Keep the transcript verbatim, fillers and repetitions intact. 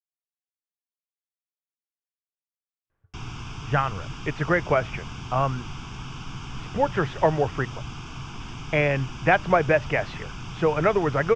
Genre. It's a great question. Um, sports are, are more frequent, and that's my best guess here. So in other words, I go